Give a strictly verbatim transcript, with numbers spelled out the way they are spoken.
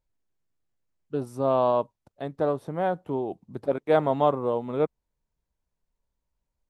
بالظبط. انت لو سمعته بترجمة مرة ومن غير